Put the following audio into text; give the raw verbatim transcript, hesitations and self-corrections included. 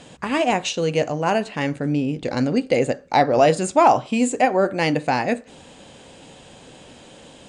I actually get a lot of time for me on the weekdays. I realized as well. He's at work nine to five.